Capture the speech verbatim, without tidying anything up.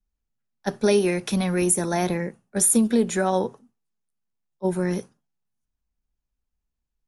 A player can erase a letter or simply draw over it.